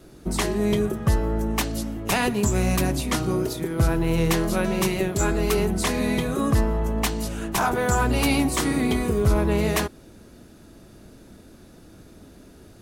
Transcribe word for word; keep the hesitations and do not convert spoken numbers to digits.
To you, anywhere that you go to, running, running, running to you. I'll be running to you, running.